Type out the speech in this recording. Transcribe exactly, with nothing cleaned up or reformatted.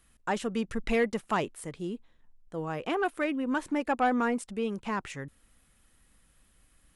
"I shall be prepared to fight," said he, "though I am afraid we must make up our minds to being captured."